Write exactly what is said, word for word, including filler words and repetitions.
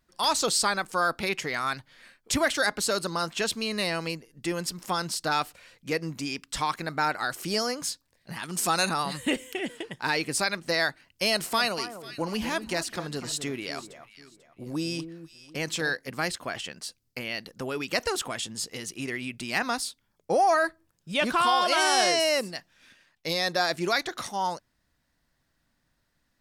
Also sign up for our Patreon. Two extra episodes a month, just me and Naomi doing some fun stuff, getting deep, talking about our feelings, and having fun at home. uh, you can sign up there. And finally, and finally when we have when guests come into the studio, we answer advice questions. And the way we get those questions is either you D M us or you, you call, call in. And uh, if you'd like to call